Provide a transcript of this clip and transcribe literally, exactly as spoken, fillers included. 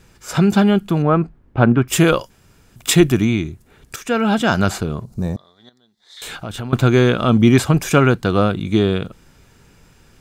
삼, 사 년 동안 반도체 업체들이 투자를 하지 않았어요. 네. 아, 잘못하게 아, 미리 선투자를 했다가 이게